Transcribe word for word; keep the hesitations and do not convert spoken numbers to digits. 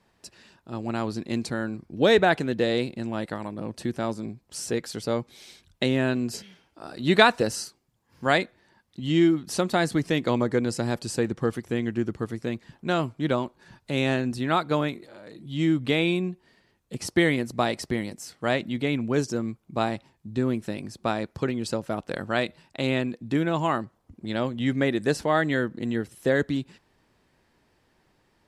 uh, when I was an intern way back in the day in like, I don't know, two thousand six or so. And uh, you got this, right? You sometimes we think, oh my goodness, I have to say the perfect thing or do the perfect thing. No, you don't. And you're not going, uh, you gain experience by experience, right? You gain wisdom by doing things, by putting yourself out there, right? And do no harm. You know, you've made it this far in your in your therapy